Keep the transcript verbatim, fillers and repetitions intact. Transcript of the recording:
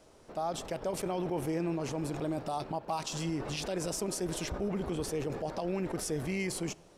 Que até o final do governo nós vamos implementar uma parte de digitalização de serviços públicos, ou seja, um portal único de serviços.